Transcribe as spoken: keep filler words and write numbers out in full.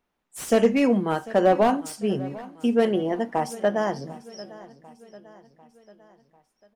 Serviu-me, que de bons vinc, i venia de casta d'ases.